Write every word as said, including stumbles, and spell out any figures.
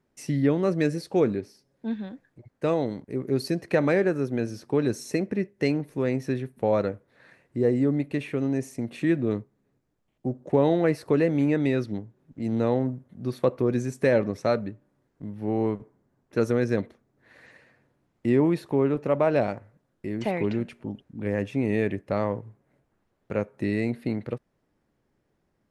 influenciam nas minhas escolhas. Uhum. Então, eu, eu sinto que a maioria das minhas escolhas sempre tem influências de fora. E aí eu me questiono nesse sentido o quão a escolha é minha mesmo, e não dos fatores externos, sabe? Vou trazer um exemplo. Eu escolho trabalhar, eu escolho, Certo. tipo, ganhar dinheiro e tal, pra ter, enfim, pra